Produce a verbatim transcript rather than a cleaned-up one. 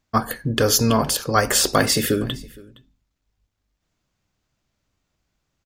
Mark does not like spicy food.